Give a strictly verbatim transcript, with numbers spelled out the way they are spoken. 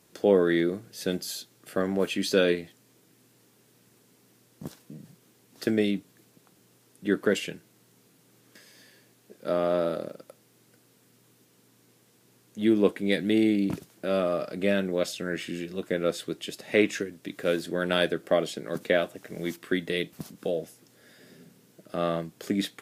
implore you, since from what you say, to me, you're Christian. Uh, you looking at me, uh, again, Westerners usually look at us with just hatred because we're neither Protestant nor Catholic, and we predate both. Um, please